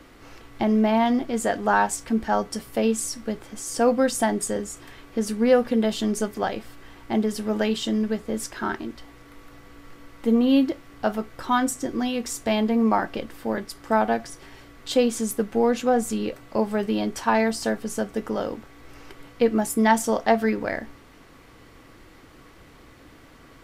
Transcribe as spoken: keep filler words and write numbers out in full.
And man is at last compelled to face with his sober senses his real conditions of life and his relation with his kind. The need of a constantly expanding market for its products chases the bourgeoisie over the entire surface of the globe. It must nestle everywhere.